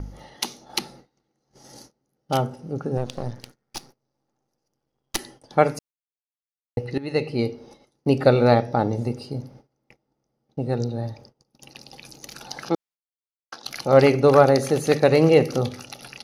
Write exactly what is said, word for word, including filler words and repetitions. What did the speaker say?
हाथ रुक जाता है, हर चीज फिर भी देखिए निकल रहा है पानी, देखिए निकल रहा है। और एक दो बार ऐसे ऐसे करेंगे तो